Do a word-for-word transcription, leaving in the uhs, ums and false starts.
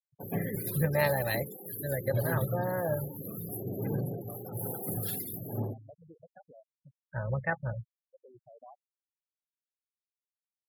Hôm nay là vậy, nên là cho mình nó không có à, mất cấp hả?